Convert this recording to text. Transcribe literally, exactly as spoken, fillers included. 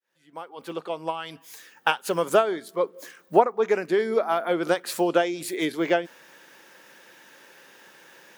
You might want to look online at some of those. But what we're going to do uh, over the next four days is we're going